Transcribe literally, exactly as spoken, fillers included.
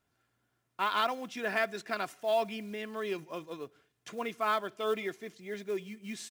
I, I don't want you to have this kind of foggy memory of, of, of twenty-five or thirty or fifty years ago. You, you